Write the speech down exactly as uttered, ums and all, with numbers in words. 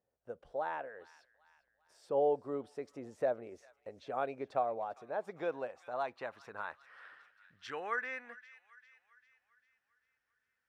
The Platters, soul group sixties and seventies, and Johnny Guitar Watson. That's a good list. I like Jefferson High. Jordan